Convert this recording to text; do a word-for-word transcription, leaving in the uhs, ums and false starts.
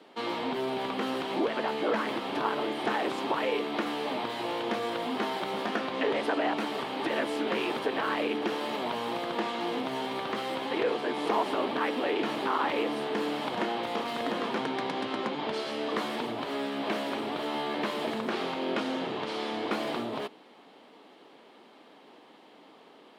Women of the right, totally satisfied. Elizabeth didn't sleep tonight, using social nightly eyes.